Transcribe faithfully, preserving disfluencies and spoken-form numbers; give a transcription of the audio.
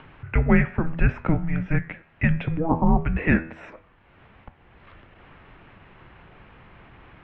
away from disco music into more urban hits.